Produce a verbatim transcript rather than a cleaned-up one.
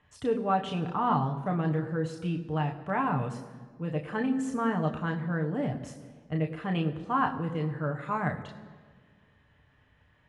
stood watching all from under her steep black brows, with a cunning smile upon her lips and a cunning plot within her heart.